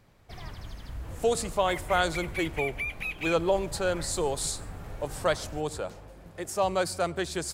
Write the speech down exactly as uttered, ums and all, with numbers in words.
forty-five thousand people with a long-term source of fresh water. It's our most ambitious